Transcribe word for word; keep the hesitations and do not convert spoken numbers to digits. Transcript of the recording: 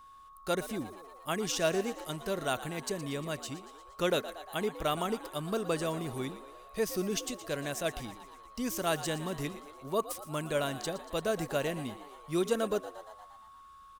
curfew आणि शारीरिक अंतर राखण्याच्या नियमाची कडक आणि प्रामाणिक अंमलबजावणी होईल हे सुनिश्चित करण्यासाठी तीस राज्यांमधील वक्फ मंडळांच्या पदाधिकाऱ्यांनी योजनाबद्ध